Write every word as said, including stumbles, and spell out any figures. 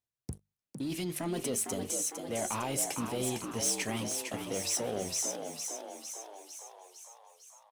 Even from a distance, their eyes conveyed the strength of their souls.